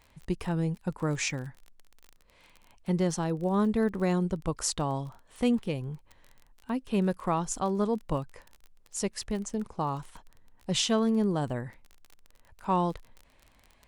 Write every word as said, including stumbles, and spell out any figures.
of becoming a grocer. And as I wandered round the bookstall, thinking, I came across a little book, sixpence in cloth, a shilling in leather, called